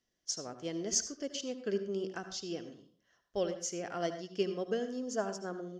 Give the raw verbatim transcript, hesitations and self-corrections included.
Sovat je neskutečně klidný a příjemný. Policie ale díky mobilním záznamům